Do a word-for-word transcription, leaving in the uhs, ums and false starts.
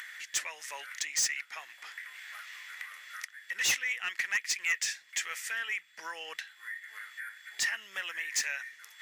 twelve volt D C pump. Initially I'm connecting it to a fairly broad ten millimeter